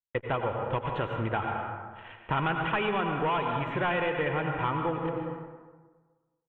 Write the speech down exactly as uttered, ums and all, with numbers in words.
했다고 덧붙였습니다. 다만 타이완과 이스라엘에 대한 방공